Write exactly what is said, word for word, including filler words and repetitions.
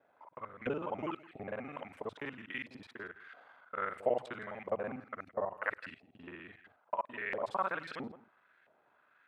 med og mod hinanden om forskellige etiske øh, forestillinger om, hvordan man gør rigtigt i, og, i, og så er det ligesom